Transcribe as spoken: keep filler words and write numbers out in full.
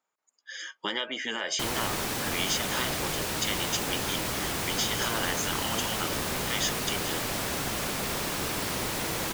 玩家必须在新的与一些开拓者建立殖民地，与其他来自欧洲的对手竞争。